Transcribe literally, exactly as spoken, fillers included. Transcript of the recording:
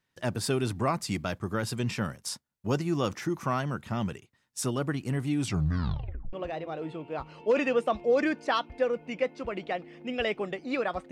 This episode is brought to you by Progressive Insurance. Whether you love true crime or comedy, celebrity interviews or news. ഒരു ദിവസം ഒരു chapter തികച്ചു പഠിക്കാൻ നിങ്ങളെ കൊണ്ട് ഈ ഒരു അവസ്ഥ